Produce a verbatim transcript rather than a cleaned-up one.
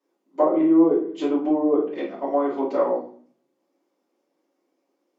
Bartley Road, Jelebu Road and Amoy Hotel.